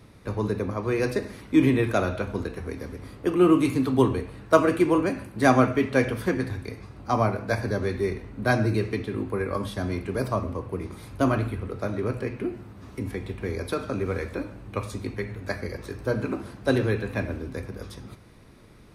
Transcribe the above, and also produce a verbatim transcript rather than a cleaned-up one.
এটা হলদেটে ভাব হয়ে গেছে, ইউরিনের কালারটা হলদেটে হয়ে যাবে, এগুলো রোগী কিন্তু বলবে। তারপরে কি বলবে যে আমার পেটটা একটু ফেপে থাকে, আবার দেখা যাবে যে ডান দিকের পেটের উপরের অংশে আমি একটু ব্যথা অনুভব করি, তার মানে কি হলো তার লিভারটা একটু ইনফেক্টেড হয়ে গেছে, অর্থাৎ লিভারে একটা টক্সিক ইফেক্ট দেখা গেছে, তার জন্য তার লিভারে একটা টেন্ডারনেস দেখা যাচ্ছে।